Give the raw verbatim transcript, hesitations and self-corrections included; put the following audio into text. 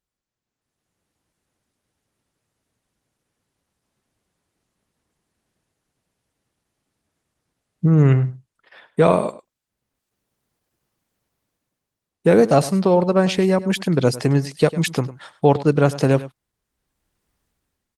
Hmm. Ya ya evet, aslında orada ben şey yapmıştım, biraz temizlik yapmıştım. Orada da biraz telefon